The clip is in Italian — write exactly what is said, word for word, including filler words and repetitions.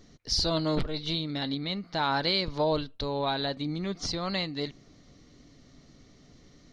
Sono un regime alimentare volto alla diminuzione del